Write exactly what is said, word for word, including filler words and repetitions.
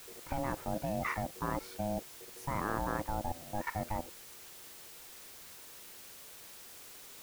开纳福德和巴斯塞阿拉高的一个车站。